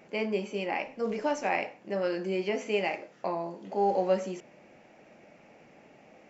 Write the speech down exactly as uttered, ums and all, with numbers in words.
then they say like no because right no they just say like oh go overseas